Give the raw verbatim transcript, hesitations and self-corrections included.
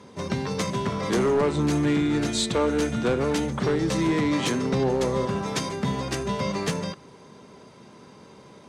It wasn't me that started that old crazy Asian war.